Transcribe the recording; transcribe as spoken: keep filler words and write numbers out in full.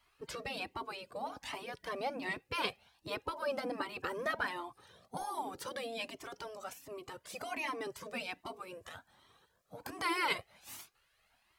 두 배 예뻐 보이고 다이어트 하면 열 배 예뻐 보인다는 말이 맞나 봐요. 어, 저도 이 얘기 들었던 것 같습니다. 귀걸이 하면 두 배 예뻐 보인다. 어, 근데